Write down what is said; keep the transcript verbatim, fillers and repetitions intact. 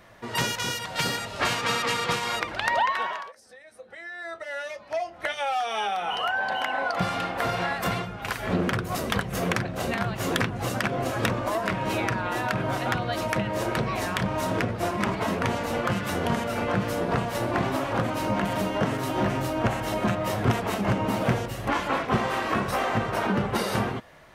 is the Beer Barrel Polka.